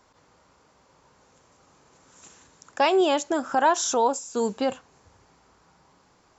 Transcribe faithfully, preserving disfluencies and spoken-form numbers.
конечно хорошо супер